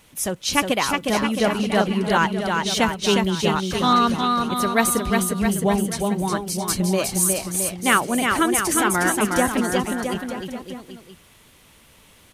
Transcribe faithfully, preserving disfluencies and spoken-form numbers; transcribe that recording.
So check so it out, check it w w w dot chef jamie dot com. It's a recipe, recipe you won't, won't want to miss. Now, when it comes to summer, I definitely, definitely, definitely